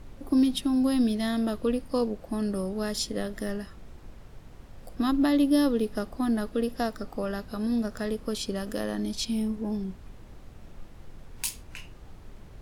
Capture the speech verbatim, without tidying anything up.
Ku micungwa emiramba kuliko obukondo obwa kiragala. Ku mabbali ga buli kakonda kuliko akakoola kamu nga kaliko kiragala ne kyenvungu.